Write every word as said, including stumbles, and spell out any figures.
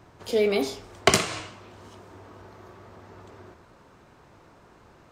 cremig.